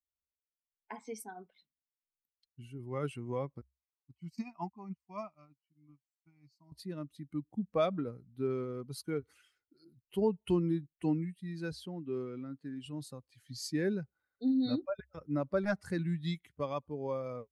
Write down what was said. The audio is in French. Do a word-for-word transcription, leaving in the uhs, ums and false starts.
assez simple. Je vois, je vois. P tu sais, encore une fois, heu, tu me fais sentir un petit peu coupable de parce que, heu, ton ton u ton utilisation de l'intelligence artificielle Mmh n'a mh. pas l'air n'a pas l'air très ludique par rapport à